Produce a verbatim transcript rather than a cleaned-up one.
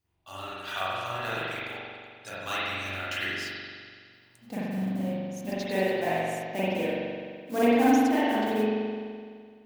on how to find other people that might be in our trees. Definitely. Such good advice. Thank you. When it comes to empathy